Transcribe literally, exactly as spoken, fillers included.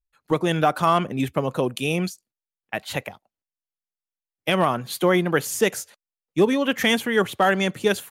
brooklinen dot com and use promo code GAMES at checkout. Imran, story number six. You'll be able to transfer your Spider-Man P S